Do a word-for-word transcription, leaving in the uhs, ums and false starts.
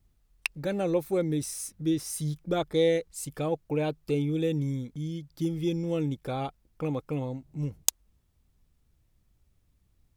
Ghana lɔ́fuɛ be sik gbaké sika ɔ́klɔ́ɩ atɛŋ ni íjeŋvie nɔ́ŋa lika klama klama mu.